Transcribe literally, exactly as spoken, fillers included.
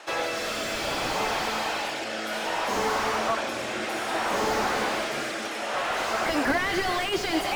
Congratulations.